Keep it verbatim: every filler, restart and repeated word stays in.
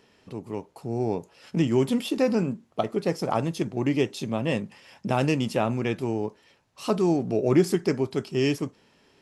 도 그렇고. 근데 요즘 시대는 마이클 잭슨 아는지 모르겠지만은 나는 이제 아무래도 하도 뭐 어렸을 때부터 계속